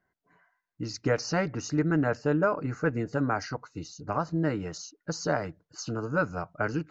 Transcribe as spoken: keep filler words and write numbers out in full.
Yezger Saɛid U Sliman ar tala, yufa din tameɛcuqt-is, dɣa tenna-as: A Saɛid, tessneḍ baba, rzu-d